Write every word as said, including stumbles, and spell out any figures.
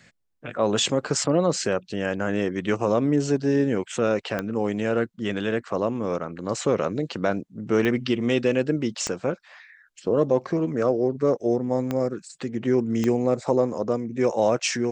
Alışma kısmını nasıl yaptın yani hani video falan mı izledin yoksa kendin oynayarak yenilerek falan mı öğrendin? Nasıl öğrendin ki? Ben böyle bir girmeyi denedim bir iki sefer. Sonra bakıyorum ya orada orman var işte gidiyor milyonlar falan adam gidiyor ağaç yiyor